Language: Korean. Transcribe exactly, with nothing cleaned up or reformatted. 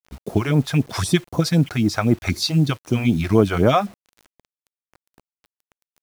고령층 구십 퍼센트 이상의 백신 접종이 이루어져야